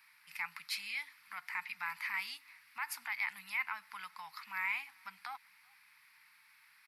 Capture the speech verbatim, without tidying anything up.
ពីកម្ពុជារដ្ឋាភិបាលថៃបានសម្រេចអនុញ្ញាតឲ្យពលករខ្មែរបន្ត